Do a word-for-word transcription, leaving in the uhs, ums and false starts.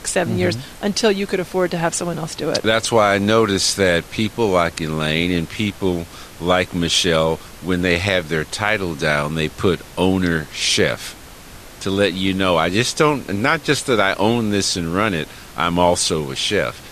seven mm-hmm. years until you could afford to have someone else do it. That's why I noticed that people like Elaine and people like Michelle, when they have their title down, they put owner chef to let you know I just don't, not just that I own this and run it, I'm also a chef.